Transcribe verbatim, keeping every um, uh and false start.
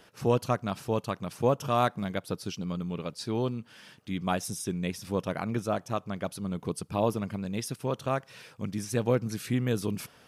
Vortrag nach Vortrag nach Vortrag und dann gab es dazwischen immer eine Moderation, die meistens den nächsten Vortrag angesagt hat und dann gab es immer eine kurze Pause und dann kam der nächste Vortrag und dieses Jahr wollten sie viel mehr so ein